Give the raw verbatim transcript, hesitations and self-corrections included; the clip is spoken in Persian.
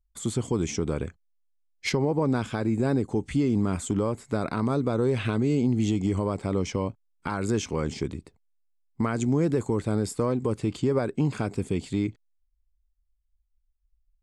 خصوص خودش رو داره. شما با نخریدن کپی این محصولات در عمل برای همه این ویژگی‌ها و تلاش‌ها ارزش قائل شدید. مجموعه دکورتن استایل با تکیه بر این خط فکری